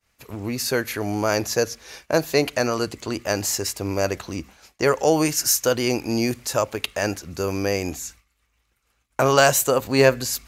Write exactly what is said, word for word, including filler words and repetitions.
research your mindsets and think analytically and systematically. They're always studying new topic and domains. And last up, we have the